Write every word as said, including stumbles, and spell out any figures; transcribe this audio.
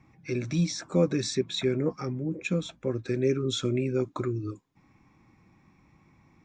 El disco decepcionó a muchos por tener un sonido crudo.